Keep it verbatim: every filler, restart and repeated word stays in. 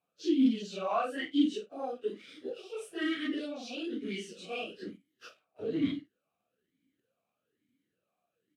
Religiosa, idiota. O que você está abrangendo por esse direito? Olha,